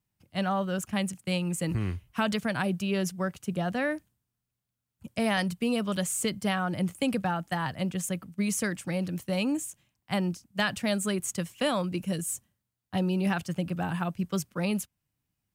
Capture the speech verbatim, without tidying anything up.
and all those kinds of things, and hmm. how different ideas work together. And being able to sit down and think about that and just like research random things. And that translates to film because, I mean, you have to think about how people's brains